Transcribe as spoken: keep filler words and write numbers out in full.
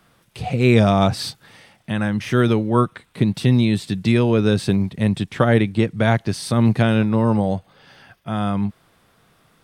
chaos. And I'm sure the work continues to deal with us and, and to try to get back to some kind of normal. Um,